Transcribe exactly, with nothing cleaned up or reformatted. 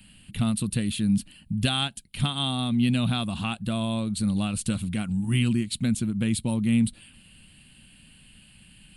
consultations dot com. You know how the hot dogs and a lot of stuff have gotten really expensive at baseball games.